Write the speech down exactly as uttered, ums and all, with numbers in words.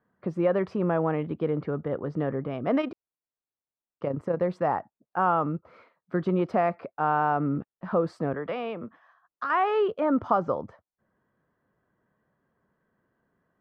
because the other team I wanted to get into a bit was Notre Dame, and they do. And so there's that. Um, Virginia Tech um, hosts Notre Dame. I am puzzled.